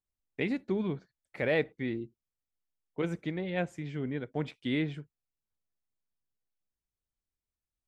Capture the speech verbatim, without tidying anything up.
Tem de tudo. Crepe, coisa que nem é assim junina, pão de queijo.